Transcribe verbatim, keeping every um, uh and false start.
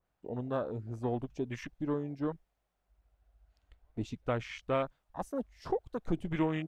Onun da hızı oldukça düşük bir oyuncu. Beşiktaş'ta aslında çok da kötü bir oyuncu